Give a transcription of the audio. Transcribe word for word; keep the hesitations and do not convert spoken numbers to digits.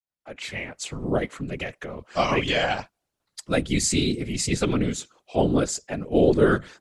a chance right from the get-go. Oh, like, yeah. Like you see, if you see someone who's homeless and older,